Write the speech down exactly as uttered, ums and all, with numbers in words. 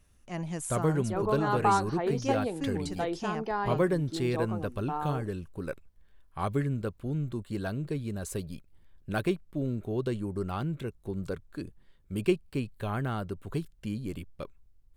தவழும் புதல்வரை ஒரு கையாற்றழிய பவழஞ்சேரந்த பல்காழல் குலர் அவிழ்ந்த பூந்துகில் அங்கையினசையி நகைப்பூங்கோதையொடு நான்ற கொந்தற்கு மிகைக்கை காணாது புகைத்தீ எரிப்ப